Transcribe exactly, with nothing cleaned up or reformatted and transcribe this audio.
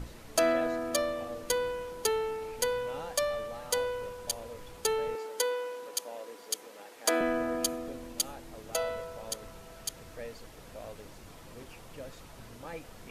Might